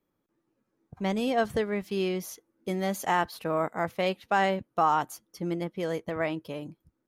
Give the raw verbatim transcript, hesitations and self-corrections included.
Many of the reviews in this app store are faked by bots to manipulate the ranking.